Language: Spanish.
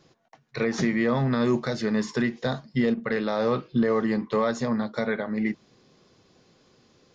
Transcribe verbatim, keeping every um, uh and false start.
Recibió una educación estricta y el prelado le orientó hacia una carrera militar.